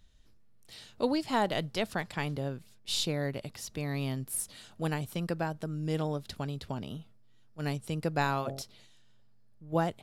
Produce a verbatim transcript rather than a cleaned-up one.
Well, we've had a different kind of shared experience when I think about the middle of twenty twenty, when I think about what